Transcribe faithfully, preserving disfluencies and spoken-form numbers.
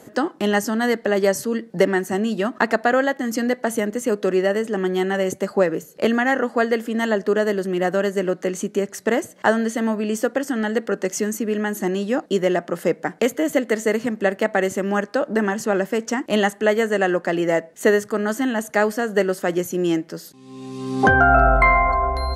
En la zona de Playa Azul de Manzanillo, acaparó la atención de paseantes y autoridades la mañana de este jueves. El mar arrojó al delfín a la altura de los miradores del Hotel City Express, a donde se movilizó personal de Protección Civil Manzanillo y de la Profepa. Este es el tercer ejemplar que aparece muerto, de marzo a la fecha, en las playas de la localidad. Se desconocen las causas de los fallecimientos.